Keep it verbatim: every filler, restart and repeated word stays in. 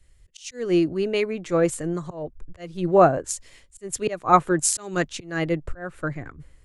Surely we may rejoice in the hope that he was, since we have offered so much united prayer for him.